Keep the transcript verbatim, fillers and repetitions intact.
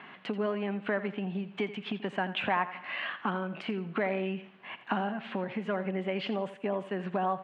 to William for everything he did to keep us on track, um, to Gray uh, for his organizational skills as well.